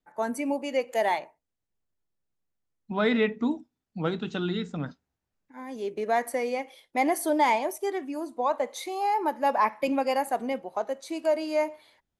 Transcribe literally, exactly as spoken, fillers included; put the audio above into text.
कौन सी मूवी देखकर आए? वही रेड टू, वही तो चल रही है इस समय। हाँ, ये भी बात सही है। मैंने सुना है उसके रिव्यूज बहुत अच्छे हैं, मतलब एक्टिंग वगैरह सबने बहुत अच्छी करी है।